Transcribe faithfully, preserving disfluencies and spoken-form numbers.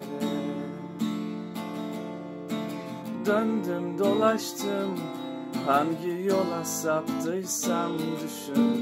Döndüm dolaştım, hangi yola saptıysam düşün.